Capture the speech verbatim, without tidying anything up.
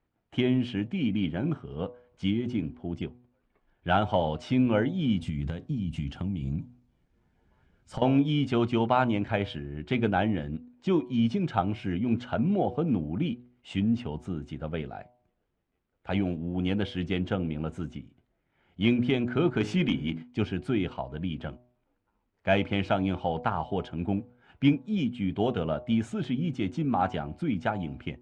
天时地利人和，捷径铺就，然后轻而易举地一举成名。从一九九八年开始，这个男人就已经尝试用沉默和努力寻求自己的未来。他用五年的时间证明了自己，影片《可可西里》就是最好的例证。该片上映后大获成功，并一举夺得了第四十一届金马奖最佳影片。